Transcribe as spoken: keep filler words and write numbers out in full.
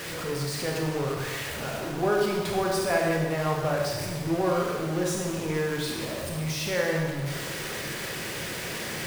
Crazy schedule. We're uh, working towards that end now, but your listening ears, you sharing